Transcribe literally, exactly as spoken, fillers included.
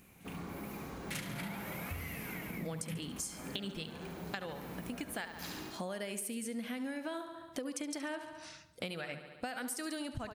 want to eat anything at all. I think it's that holiday season hangover that we tend to have. Anyway, but I'm still doing a podcast.